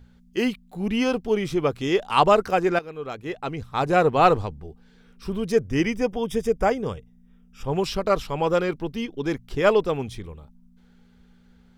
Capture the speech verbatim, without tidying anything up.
এই ক্যুরিয়র পরিষেবাকে আবার কাজে লাগানোর আগে আমি হাজারবার ভাববো। শুধু যে দেরিতে পৌঁছেছে তাই নয়, সমস্যাটার সমাধানের প্রতি ওদের খেয়ালও তেমন ছিল না।